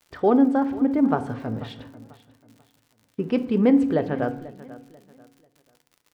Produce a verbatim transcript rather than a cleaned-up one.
Zitronensaft mit dem Wasser vermischt. Sie gibt die Minzblätter dazu.